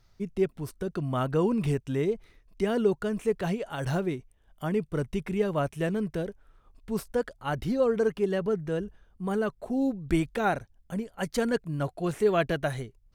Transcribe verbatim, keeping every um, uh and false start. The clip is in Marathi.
मी ते पुस्तक मागवून घेतले त्या लोकांचे काही आढावे आणि प्रतिक्रिया वाचल्यानंतर, पुस्तक आधी ऑर्डर केल्याबद्दल मला खूप बेकार आणि अचानक नकोसे वाटत आहे.